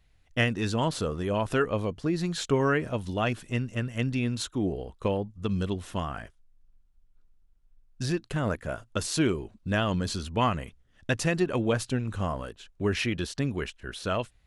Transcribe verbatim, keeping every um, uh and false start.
and is also the author of a pleasing story of life in an Indian school called The Middle Five. Zitkalika, a Sioux, now Missus Bonney, attended a Western college where she distinguished herself